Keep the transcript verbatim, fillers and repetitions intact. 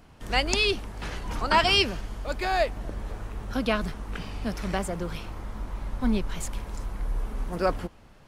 Manny, on arrive. Ok. Regarde, notre base adorée. On y est presque. On doit pouvoir...